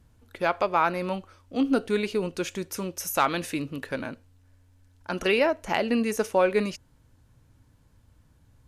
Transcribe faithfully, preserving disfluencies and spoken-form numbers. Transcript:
Körperwahrnehmung und natürliche Unterstützung zusammenfinden können. Andrea teilt in dieser Folge nicht